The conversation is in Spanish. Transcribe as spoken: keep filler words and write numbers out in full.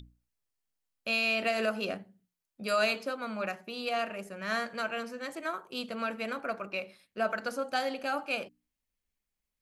Eh, radiología. Yo he hecho mamografía, resonancia, no, resonancia no, y tomografía no, pero porque los aparatos son tan delicados que